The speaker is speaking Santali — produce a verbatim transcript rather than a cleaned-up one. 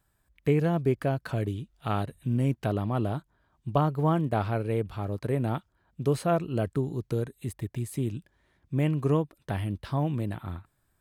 ᱴᱮᱨᱟᱵᱮᱸᱠᱟ ᱠᱷᱟᱹᱲᱤ ᱟᱨ ᱱᱟᱹᱭ ᱛᱟᱞᱟᱢᱟᱞᱟ ᱵᱟᱜᱽᱣᱟᱱ ᱰᱟᱦᱟᱨ ᱨᱮ ᱵᱷᱟᱨᱚᱛ ᱨᱮᱱᱟᱜ ᱫᱚᱥᱟᱨ ᱞᱟᱹᱴᱩ ᱩᱛᱟᱹᱨ ᱥᱛᱷᱤᱛᱤᱥᱤᱞ ᱢᱮᱱᱜᱨᱳᱵᱷ ᱛᱟᱦᱮᱱ ᱴᱷᱟᱣ ᱢᱮᱱᱟᱜᱼᱟ ᱾